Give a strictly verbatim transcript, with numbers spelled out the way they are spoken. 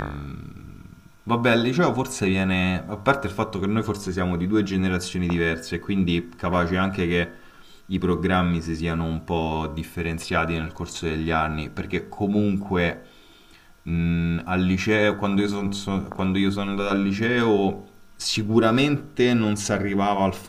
Vabbè, al liceo forse viene, a parte il fatto che noi forse siamo di due generazioni diverse, quindi capace anche che i programmi si siano un po' differenziati nel corso degli anni, perché comunque mh, al liceo, quando io, son- so- quando io sono andato al liceo, sicuramente non si arrivava al